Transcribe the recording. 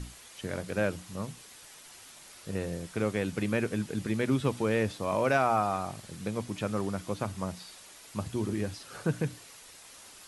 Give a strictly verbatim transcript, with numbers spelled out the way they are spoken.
llegar a querer, ¿no? Eh, creo que el primer, el, el primer uso fue eso. Ahora vengo escuchando algunas cosas más, más turbias.